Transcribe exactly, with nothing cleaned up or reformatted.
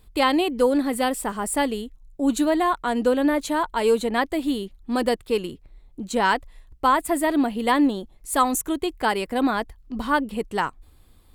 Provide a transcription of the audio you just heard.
त्याने दोन हजार सहा साली उज्ज्वला आंदोलनाच्या आयोजनातही मदत केली, ज्यात पाच हजार महिलांनी सांस्कृतिक कार्यक्रमात भाग घेतला.